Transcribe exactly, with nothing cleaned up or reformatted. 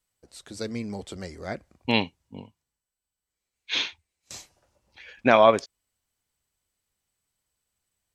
because they mean more to me, right? Mm, mm. No, I was